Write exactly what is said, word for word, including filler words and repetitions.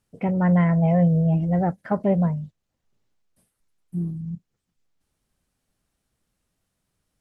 กันมานานแล้วอย่างเงี้ยแล้วแบบเข้าไปใหม่อืม